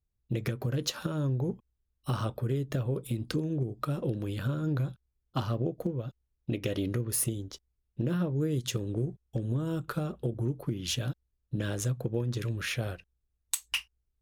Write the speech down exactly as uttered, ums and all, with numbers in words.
nigakora kihango aha kureetaho entunguuka omu ihanga ahabw'okuba nigarinda obusingye. N'ahabw'ekyo ngu omwaka ogurikwija naaza kubongyera omushaara.